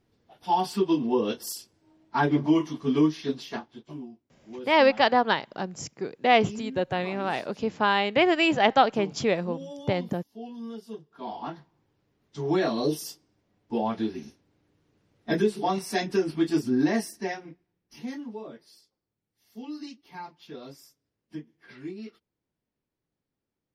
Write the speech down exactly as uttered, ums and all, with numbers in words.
possible words, I will go to Colossians chapter two. Then I wake up, then I'm like, I'm screwed. Then I see the timing, I'm like, okay, fine. Then the thing is, I thought can chill at home, ten thirty. The fullness of God dwells bodily. And this one sentence, which is less than ten words, fully captures the great